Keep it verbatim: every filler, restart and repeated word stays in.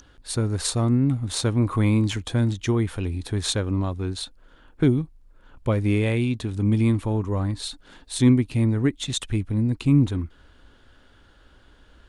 So the son of seven queens returns joyfully to his seven mothers, who, by the aid of the millionfold rice, soon became the richest people in the kingdom.